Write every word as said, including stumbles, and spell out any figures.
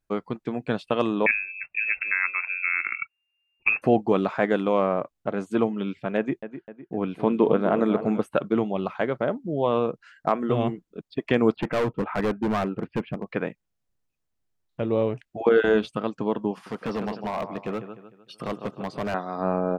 وكنت ممكن اشتغل اللي هو فوج ولا حاجه، اللي هو ارزلهم للفنادق والفندق، انا أنا اللي اكون بستقبلهم ولا حاجه، فاهم، واعمل اه. لهم تشيك ان وتشيك اوت والحاجات دي مع الريسبشن وكده يعني. حلو قوي. واشتغلت برضو في كذا مصنع قبل كده. اشتغلت في مصانع